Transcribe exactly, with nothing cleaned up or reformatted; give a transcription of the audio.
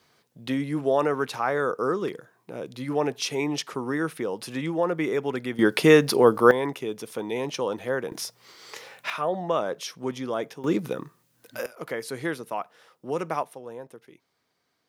Do you want to retire earlier? Uh, do you want to change career fields? Do you want to be able to give your kids or grandkids a financial inheritance? How much would you like to leave them? Uh, okay, so here's a thought. What about philanthropy?